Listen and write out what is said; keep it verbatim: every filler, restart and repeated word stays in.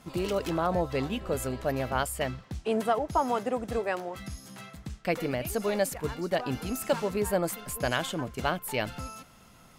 delu imamo veliko zaupanja vase. In zaupamo drug drugemu. Kajti medsebojna spodbuda in timska povezanost sta naša motivacija.